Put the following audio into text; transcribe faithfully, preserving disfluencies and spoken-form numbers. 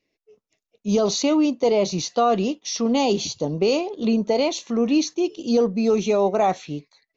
I al seu interès històric s'uneix també l'interès florístic i el biogeogràfic.